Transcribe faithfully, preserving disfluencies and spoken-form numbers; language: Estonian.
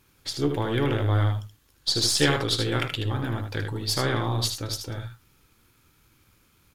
Seda luba ei ole vaja, sest seaduse järgi vanemate kui saja aastaste